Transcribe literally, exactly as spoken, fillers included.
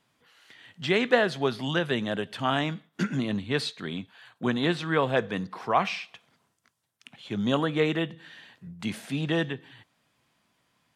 Jabez was living at a time in history when Israel had been crushed, humiliated, defeated,